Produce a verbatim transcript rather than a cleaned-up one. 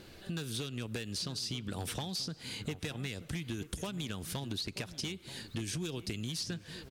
neuf zones urbaines sensibles en France et permet à plus de trois mille enfants de ces quartiers de jouer au tennis